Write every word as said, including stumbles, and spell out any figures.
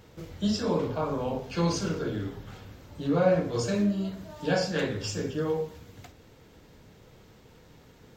以上のファンを供するという、いわゆるごせんにん養いの奇跡を